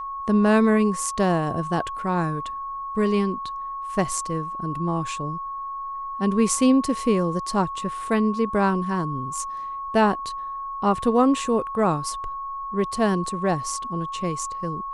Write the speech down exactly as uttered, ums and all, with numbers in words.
The murmuring stir of that crowd, brilliant, festive and martial, and we seemed to feel the touch of friendly brown hands that, after one short grasp, returned to rest on a chaste hilt.